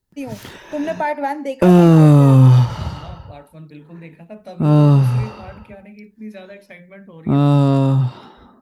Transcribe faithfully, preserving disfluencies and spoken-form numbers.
हूँ। तुमने part one देखा था ना उसका? हाँ, पार्ट वन बिल्कुल देखा था, तभी तो दूसरे पार्ट के आने की इतनी ज्यादा एक्साइटमेंट हो रही है मुझे।